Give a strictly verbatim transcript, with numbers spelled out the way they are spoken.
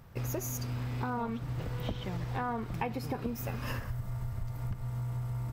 exist. Um, um, I just don't use them.